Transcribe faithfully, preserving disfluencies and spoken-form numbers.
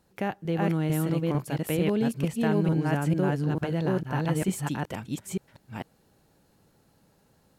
devono essere consapevoli che stanno usando una pedalata assistita.